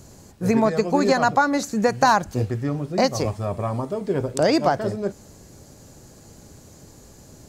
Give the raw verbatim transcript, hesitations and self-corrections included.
Δημοτικού για να πάμε στην Τετάρτη. Επειδή όμως δεν είπαμε αυτά τα πράγματα, ούτε το είπατε.